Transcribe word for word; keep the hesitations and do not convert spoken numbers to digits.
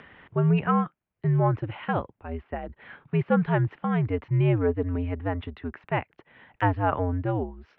When we are in want of help, I said, we sometimes find it nearer than we had ventured to expect, at our own doors.